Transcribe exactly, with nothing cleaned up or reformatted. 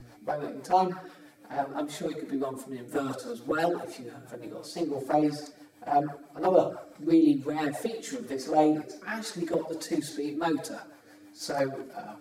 regulating time. Um, I'm sure it could be run from the inverter as well if you have only got a single phase. Um, another really rare feature of this lathe, it's actually got the two-speed motor. So uh,